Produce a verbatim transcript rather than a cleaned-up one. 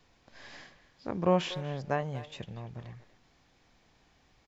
заброшенное здание в чернобыле